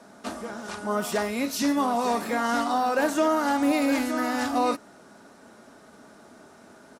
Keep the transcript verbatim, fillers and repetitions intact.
ما شهید چی ما آرزو همینه.